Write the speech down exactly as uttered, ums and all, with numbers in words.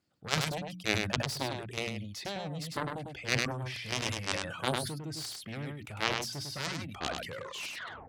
Last week, in episode eighty-two, we spoke with Pedro Shanahan, host of the Spirit Guide Society podcast.